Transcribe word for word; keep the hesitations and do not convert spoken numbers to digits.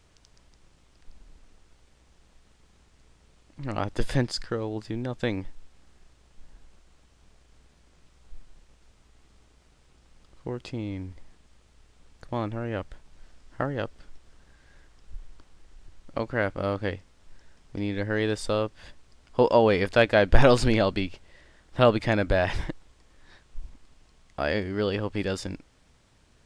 Ah, defense curl will do nothing. fourteen. Come on, hurry up. Hurry up. Oh crap, okay. We need to hurry this up. Oh, oh wait, if that guy battles me, I'll be... That'll be kinda bad. I really hope he doesn't.